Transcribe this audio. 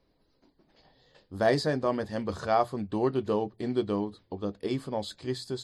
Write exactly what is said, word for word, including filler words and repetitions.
Wij zijn dan met hem begraven door de doop in de dood, opdat evenals Christus